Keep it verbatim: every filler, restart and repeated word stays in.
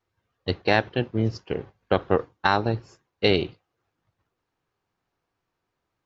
The cabinet minister, Doctor Alex A.